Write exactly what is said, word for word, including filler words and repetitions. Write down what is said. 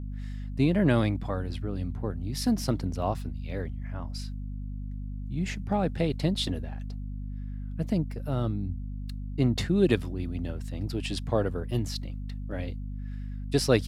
The inner knowing part is really important. You sense something's off in the air in your house. You should probably pay attention to that. I think um, intuitively we know things, which is part of our instinct, right? Just like